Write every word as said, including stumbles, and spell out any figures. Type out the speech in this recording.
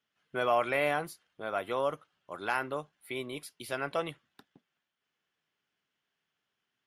Nueva Orleans, Nueva York, Orlando, Phoenix y San Antonio.